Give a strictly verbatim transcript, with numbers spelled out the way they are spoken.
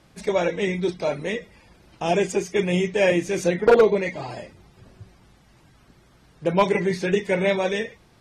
इसके बारे में हिंदुस्तान में आरएसएस के नहीं थे ऐसे सैकड़ों लोगों ने कहा है। डेमोग्राफिक स्टडी करने वाले